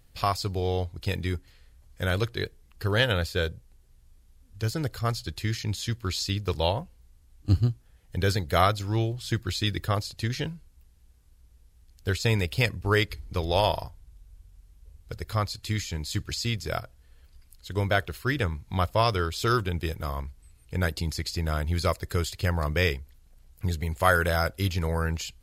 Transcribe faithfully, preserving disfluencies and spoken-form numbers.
possible. We can't do. And I looked at Corinne and I said, doesn't the Constitution supersede the law? Mm-hmm. And doesn't God's rule supersede the Constitution? They're saying they can't break the law, but the Constitution supersedes that. So going back to freedom, my father served in Vietnam in nineteen sixty-nine. He was off the coast of Cam Ranh Bay. He was being fired at, Agent Orange,